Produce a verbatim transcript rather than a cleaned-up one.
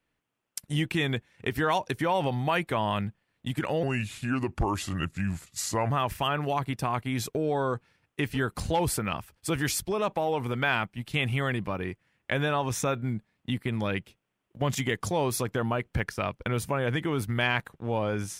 you can, if you're all, if you all have a mic on, you can only hear the person if you somehow find walkie-talkies or if you're close enough. So if you're split up all over the map, you can't hear anybody. And then all of a sudden, you can, like, once you get close, like, their mic picks up. And it was funny. I think it was Mac was